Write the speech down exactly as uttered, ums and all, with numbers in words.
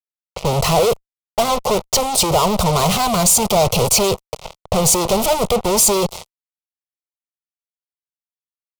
團體，包括真主黨同埋哈馬斯嘅旗幟。同時警方亦都表示，